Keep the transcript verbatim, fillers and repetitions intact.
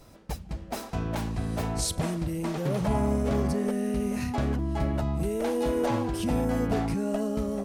Spending the whole day in cubicle.